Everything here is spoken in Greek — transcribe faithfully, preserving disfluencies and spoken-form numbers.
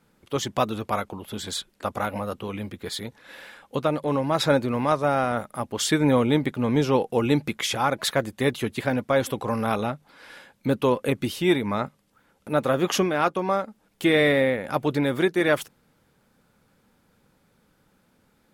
Τόσοι πάντοτε παρακολουθούσες τα πράγματα του Olympic εσύ. Όταν ονομάσανε την ομάδα από Sydney Olympic, νομίζω Olympic Sharks, κάτι τέτοιο, και είχαν πάει στο Κρονάλα με το επιχείρημα να τραβήξουμε άτομα και από την ευρύτερη αυτή